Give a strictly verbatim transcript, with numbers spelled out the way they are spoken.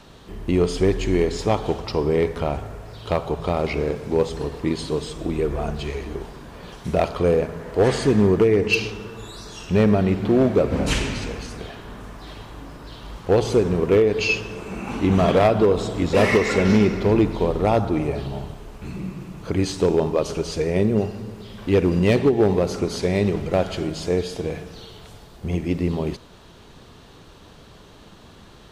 i osvećuje svakog čoveka, kako kaže Gospod Hristos u Evanđelju. Dakle, posljednju reč nema ni tuga, braći i sestre. Posljednju reč ima radost i zato se mi toliko radujemo Hristovom vaskrsenju, jer u njegovom vaskrsenju, braćo i sestre, mi vidimo i